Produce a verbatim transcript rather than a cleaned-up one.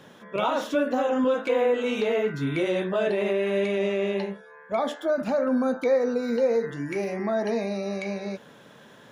राष्ट्र धर्म के लिए जिए मरे, राष्ट्र धर्म के लिए जिए मरे।